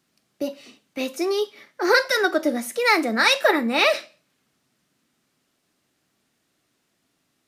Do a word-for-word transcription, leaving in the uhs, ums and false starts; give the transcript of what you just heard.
べ、別にあんたのことが好きなんじゃないからね。